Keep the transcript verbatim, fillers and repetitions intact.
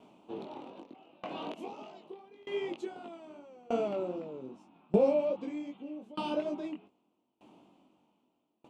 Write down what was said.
Vai, Corinthians! Rodrigo Varanda em